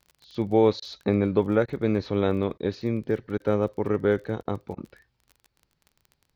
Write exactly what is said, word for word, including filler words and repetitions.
Su voz en el doblaje venezolano es interpretada por Rebeca Aponte.